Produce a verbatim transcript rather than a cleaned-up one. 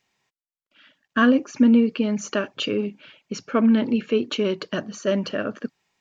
Alex Manoogian's statue is prominently featured at the center of the